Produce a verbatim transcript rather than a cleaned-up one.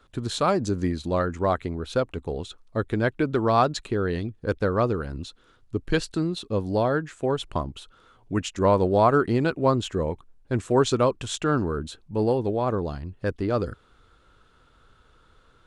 To the sides of these large rocking receptacles are connected the rods carrying, at their other ends, the pistons of large force pumps, which draw the water in at one stroke and force it out to sternwards below the waterline at the other.